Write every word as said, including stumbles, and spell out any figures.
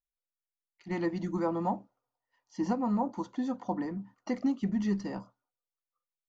Quel est l'avis du Gouvernement ? Ces amendements posent plusieurs problèmes techniques et budgétaires.